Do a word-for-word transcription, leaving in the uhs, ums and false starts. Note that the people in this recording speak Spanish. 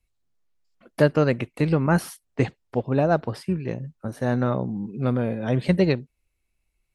trato de que esté lo más despoblada posible. O sea, no, no me, hay gente que